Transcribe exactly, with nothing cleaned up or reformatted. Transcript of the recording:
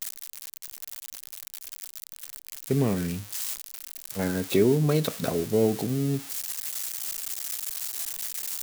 Đúng rồi. Và kiểu mấy tập đầu vô cũng